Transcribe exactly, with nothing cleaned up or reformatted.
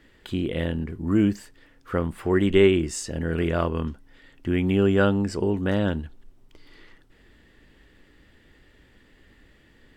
Key and Ruth from forty days, an early album, doing Neil Young's Old Man.